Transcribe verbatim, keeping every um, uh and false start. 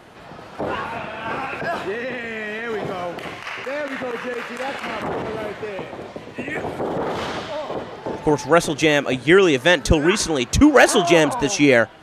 Yeah, there we go. There we go, J T. That's my boy right there. Oh. Of course, WrestleJam, a yearly event till recently. Two WrestleJams this year.